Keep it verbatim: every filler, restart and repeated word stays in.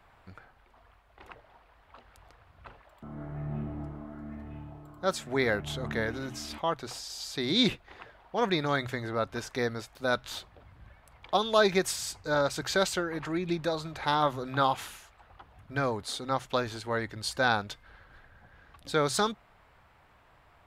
That's weird. Okay, it's hard to see. One of the annoying things about this game is that, unlike its uh, successor, it really doesn't have enough nodes, enough places where you can stand. So some